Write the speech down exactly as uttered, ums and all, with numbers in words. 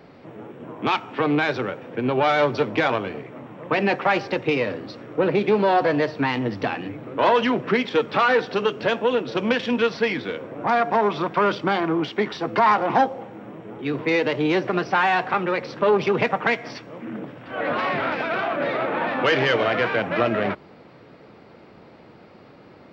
Not from Nazareth in the wilds of Galilee. When the Christ appears, will he do more than this man has done? All you preach are ties to the temple and submission to Caesar. I oppose the first man who speaks of God and hope. You fear that he is the Messiah come to expose you hypocrites? Wait here while I get that blundering...